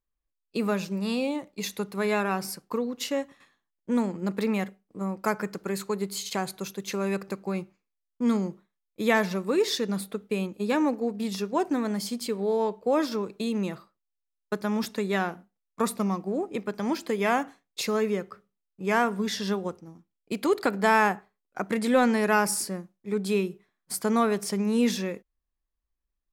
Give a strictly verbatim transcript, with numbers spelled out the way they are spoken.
и важнее, и что твоя раса круче. Ну, например, э, как это происходит сейчас, то, что человек такой, ну, я же выше на ступень, и я могу убить животного, носить его кожу и мех, потому что я просто могу, и потому что я человек, я выше животного. И тут, когда определенные расы людей становятся ниже,